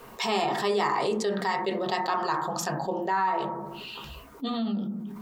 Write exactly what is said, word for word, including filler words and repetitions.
แผ่ขยายจนกลายเป็นวัฒกรรมหลักของสังคมได้อืม